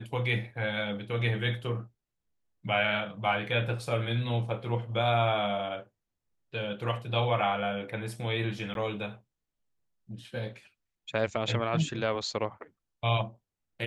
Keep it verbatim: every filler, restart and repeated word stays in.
بتواجه آه، بتواجه فيكتور. بعد بعد كده تخسر منه، فتروح بقى ت- تروح تدور على كان اسمه ايه الجنرال ده، مش فاكر. مش عارف، أنا عشان ما العبش اللعبة الصراحة. اه